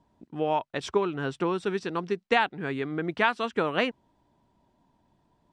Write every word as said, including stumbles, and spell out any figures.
hvor at skålen havde stået, så vidste jeg, at det er der, den hører hjemme. Men min kæreste også gjorde det rent.